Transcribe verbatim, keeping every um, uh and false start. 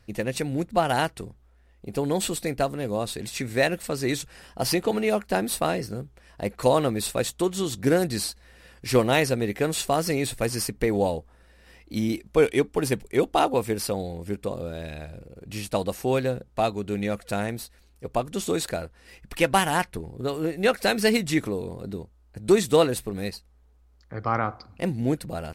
A internet é muito barato. Então não sustentava o negócio. Eles tiveram que fazer isso, assim como o New York Times faz, né? A Economist faz, todos os grandes jornais americanos fazem isso, faz esse paywall. E eu, por exemplo, eu pago a versão virtual, é, digital da Folha, pago do New York Times, eu pago dos dois, cara. Porque é barato. O New York Times é ridículo, Edu. É dois dólares por mês. É barato. É muito barato.